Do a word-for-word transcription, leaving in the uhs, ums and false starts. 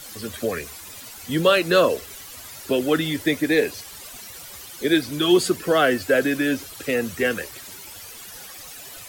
is it twenty? You might know, but what do you think it is? It is no surprise that it is pandemic.